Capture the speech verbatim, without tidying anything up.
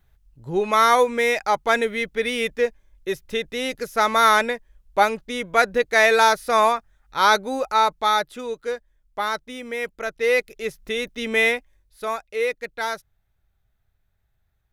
घुमावमे अपन विपरीत स्थितिक समान पंक्तिबद्ध कयलासँ आगू आ पाछूक पाँतिमे प्रत्येक स्थितिमे सँ एक टा स्थान पर स्थित रहबाक चाही।